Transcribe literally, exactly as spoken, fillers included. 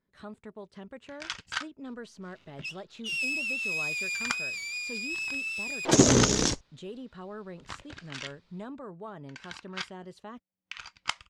Comfortable temperature? Sleep Number smart beds let you individualize your comfort, so you sleep better tonight. J D Power ranked Sleep Number number one in customer satisfaction.